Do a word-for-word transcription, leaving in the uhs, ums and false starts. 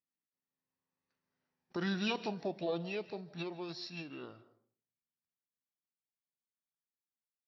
Приветом по планетам, первая серия.